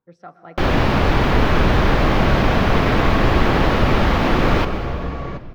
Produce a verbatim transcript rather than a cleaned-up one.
yourself like that.